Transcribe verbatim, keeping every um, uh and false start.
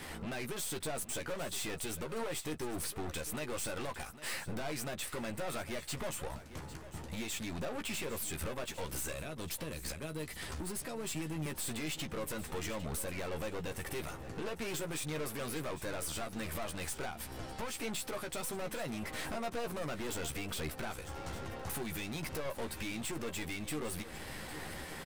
Najwyższy czas przekonać się, czy zdobyłeś tytuł współczesnego Sherlocka. Daj znać w komentarzach, jak ci poszło. Jeśli udało ci się rozszyfrować od zera do czterech zagadek, uzyskałeś jedynie trzydzieści procent poziomu serialowego detektywa. Lepiej, żebyś nie rozwiązywał teraz żadnych ważnych spraw. Poświęć trochę czasu na trening, a na pewno nabierzesz większej wprawy. Twój wynik to od pięciu do dziewięciu rozwi...